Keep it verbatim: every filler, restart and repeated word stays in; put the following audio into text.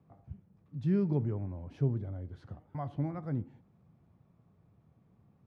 じゅうごびょうの勝負じゃないですか。まあその中に